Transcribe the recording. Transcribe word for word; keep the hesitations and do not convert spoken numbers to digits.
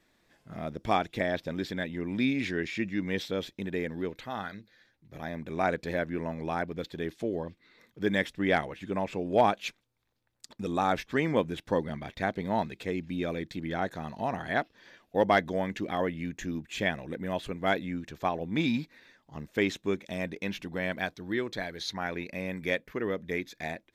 uh, the podcast and listen at your leisure should you miss us any day in real time. But I am delighted to have you along live with us today for the next three hours. You can also watch the live stream of this program by tapping on the K B L A T V icon on our app or by going to our YouTube channel. Let me also invite you to follow me on Facebook and Instagram at The Real Tavis Smiley and get Twitter updates at